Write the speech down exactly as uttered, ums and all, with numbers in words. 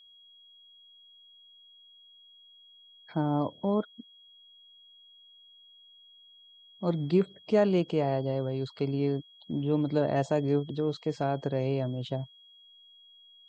हाँ, और और गिफ्ट क्या लेके आया जाए भाई उसके लिए, जो मतलब ऐसा गिफ्ट जो उसके साथ रहे हमेशा।